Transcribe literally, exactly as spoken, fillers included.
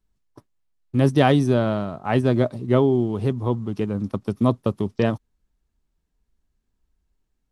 الناس دي عايزة عايزة جو جو هيب هوب كده، انت بتتنطط وبتاع.